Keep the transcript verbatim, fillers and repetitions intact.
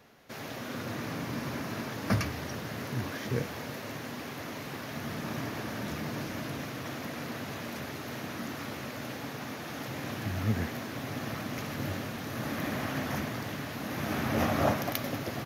Oh shit. Okay.